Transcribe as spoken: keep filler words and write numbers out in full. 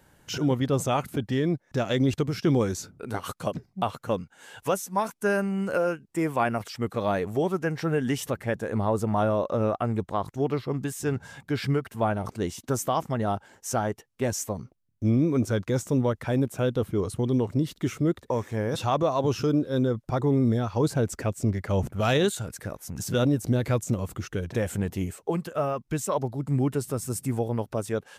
immer wieder sagt, für den, der eigentlich der Bestimmer ist. Ach komm, ach komm. Was macht denn äh, die Weihnachtsschmückerei? Wurde denn schon eine Lichterkette im Hause Meier äh, angebracht? Wurde schon ein bisschen geschmückt weihnachtlich? Das darf man ja seit gestern. Und seit gestern war keine Zeit dafür. Es wurde noch nicht geschmückt. Okay. Ich habe aber schon eine Packung mehr Haushaltskerzen gekauft, weil Haushaltskerzen. Es werden jetzt mehr Kerzen aufgestellt. Definitiv. Und äh, bist du aber guten Mutes, dass das die Woche noch passiert?